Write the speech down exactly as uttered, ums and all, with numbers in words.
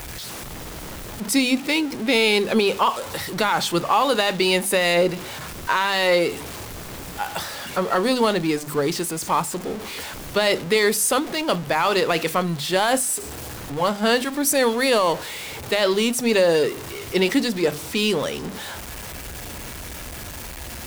Do you think then, I mean, all, gosh, with all of that being said, I, I really want to be as gracious as possible, but there's something about it, like if I'm just one hundred percent real, that leads me to, and it could just be a feeling,